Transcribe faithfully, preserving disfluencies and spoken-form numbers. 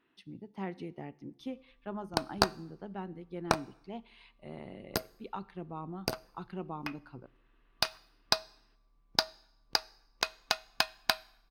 açmayı da tercih ederdim ki Ramazan ayında da ben de genellikle e, bir akrabama, akrabamda kalırım.